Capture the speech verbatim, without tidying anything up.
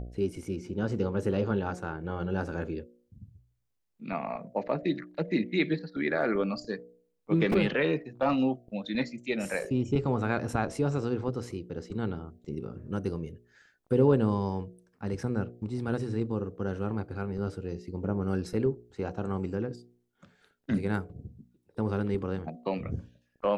Sí, sí, sí. Si no, si te compras el iPhone, le vas a, no, no le vas a sacar filo. No, o fácil, fácil, sí, empieza a subir algo, no sé. Y Porque mis pues, redes están uf, como si no existieran redes. sí, sí, es como sacar, o sea, si vas a subir fotos, sí, pero si no, no, sí, tipo, no te conviene. Pero bueno, Alexander, muchísimas gracias ahí por, por ayudarme a despejar mis dudas sobre si compramos o no el celu, si gastaron o no mil dólares. Así que nada, estamos hablando ahí por D M. Compra.